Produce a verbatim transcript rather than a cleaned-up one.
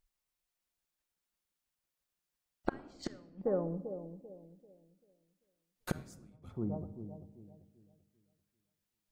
paixão, sleep.